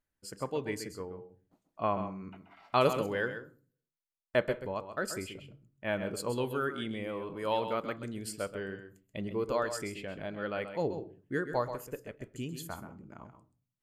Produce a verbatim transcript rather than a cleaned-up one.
a couple of days ago, um, out of nowhere, Epic bought ArtStation. And it was all over email. We all got like the newsletter, and you go to ArtStation, and we're like, oh, we're part of the Epic Games family now.